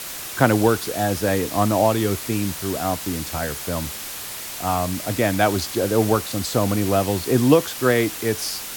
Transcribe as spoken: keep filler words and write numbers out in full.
kind of works as a an audio theme throughout the entire film. Um, again, that was that works on so many levels. It looks great. It's